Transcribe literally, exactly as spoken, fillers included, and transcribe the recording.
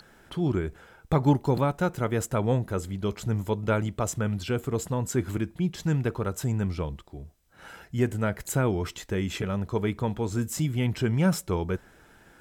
Tury. Pagórkowata, trawiasta łąka z widocznym w oddali pasmem drzew rosnących w rytmicznym, dekoracyjnym rządku. Jednak całość tej sielankowej kompozycji wieńczy miasto obecne.